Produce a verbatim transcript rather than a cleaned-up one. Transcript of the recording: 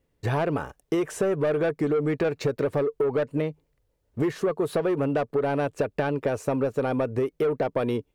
झारमा एक सय वर्ग किलोमिटर क्षेत्रफल ओगट्ने विश्वको सबैभन्दा पुराना चट्टानका संरचनामध्ये एउटा पनि